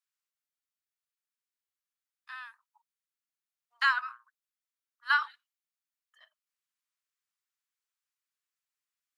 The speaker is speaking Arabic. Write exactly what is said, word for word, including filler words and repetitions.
إمم. ده م لأ.